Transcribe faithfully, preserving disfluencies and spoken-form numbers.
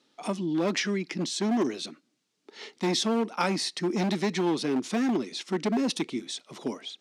of luxury consumerism. They sold ice to individuals and families for domestic use, of course,